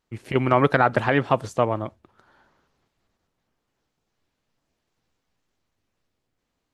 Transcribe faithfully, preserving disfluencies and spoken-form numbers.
في يوم من عمري كان عبد الحليم حافظ طبعا.